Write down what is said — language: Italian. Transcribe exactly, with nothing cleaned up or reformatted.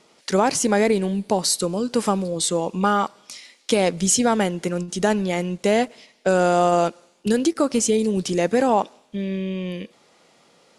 trovarsi magari in un posto molto famoso, ma che visivamente non ti dà niente, eh, non dico che sia inutile, però mh,